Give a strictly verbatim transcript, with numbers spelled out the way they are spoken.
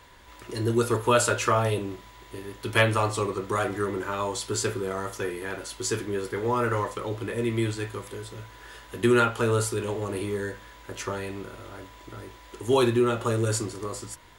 And then with requests, I try and, it depends on sort of the bride and groom and how specific they are, if they had a specific music they wanted, or if they're open to any music, or if there's a, a do not playlist they don't want to hear. I try and uh, I, I avoid the do not play listens unless it's